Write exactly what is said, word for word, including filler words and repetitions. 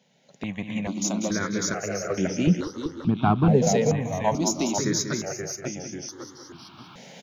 activity ng isang lalaki sa kanyang paglaki, metabolism, homeostasis, at